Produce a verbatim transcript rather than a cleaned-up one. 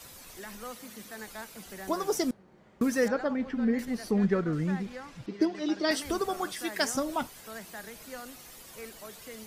As dosis estão acá esperando. Quando você usa exatamente o mesmo som de Elden Ring, então ele traz toda uma modificação, uma